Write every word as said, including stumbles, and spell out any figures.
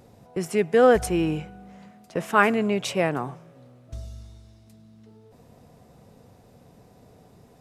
is the ability to find a new channel.